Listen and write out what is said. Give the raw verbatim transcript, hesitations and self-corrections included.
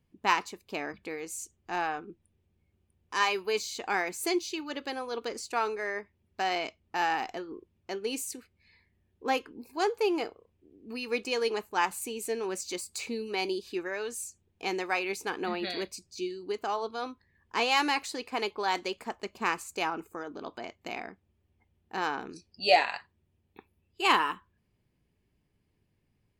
batch of characters. Um, I wish our Senshi would have been a little bit stronger, but uh, at, at least, like, one thing we were dealing with last season was just too many heroes, and the writers not knowing mm-hmm. what to do with all of them. I am actually kind of glad they cut the cast down for a little bit there. Um, yeah. Yeah.